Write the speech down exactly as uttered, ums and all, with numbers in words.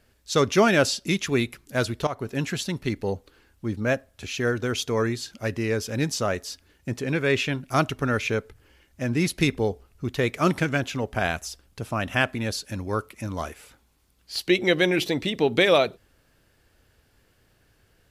So join us each week as we talk with interesting people we've met to share their stories, ideas, and insights into innovation, entrepreneurship, and these people who take unconventional paths to find happiness and work in life. Speaking of interesting people, Bela,